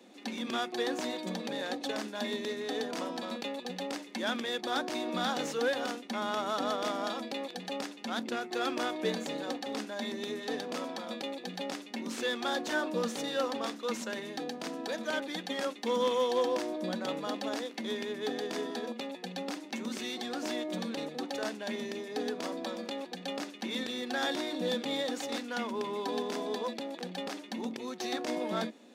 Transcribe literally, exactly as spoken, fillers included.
Kimapenzi tumeachana ye mama, yamebaki mazoea. Hata kama penzi hakuna ye mama, kusema jambo sio makosa ye. Weka bibi yako mwana mama ye. Juzi juzi tulikutana ye mama, ili na lile mie sina o, ukujibu hata